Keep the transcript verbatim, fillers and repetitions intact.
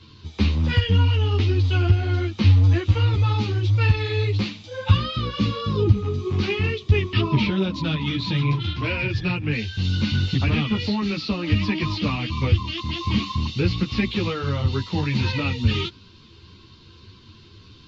That's not you singing. Uh, it's not me. You I promise. did perform this song at Ticket Stock, but this particular uh, recording is not me.